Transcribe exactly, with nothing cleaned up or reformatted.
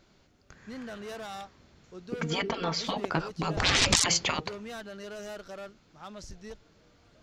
Где-то на сопках бобровик растет.